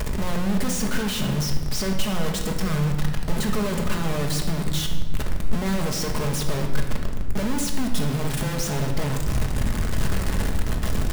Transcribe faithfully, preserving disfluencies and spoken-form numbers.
Now mucus secretions surcharged the tongue and took away the power of speech. Now the sick one spoke, but in speaking had the foresight of death.